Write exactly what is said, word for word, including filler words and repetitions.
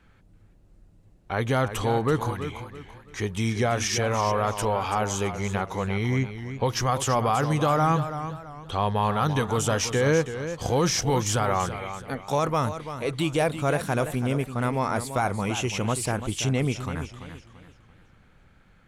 اگر توبه کنی که دیگر شرارت و هرزگی نکنی، حکمت را بر می دارم تا مانند گذشته خوش بگذرانی. قربان، دیگر کار خلافی نمی کنم و از فرمایش شما سرپیچی نمی کنم.